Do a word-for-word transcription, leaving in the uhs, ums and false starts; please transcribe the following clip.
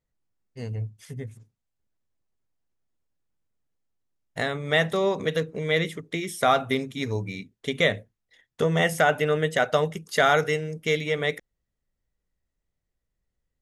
हम्म हम्म। अ, मैं तो मैं तो मेरी छुट्टी सात दिन की होगी, ठीक है। तो मैं सात दिनों में चाहता हूँ कि चार दिन के लिए मैं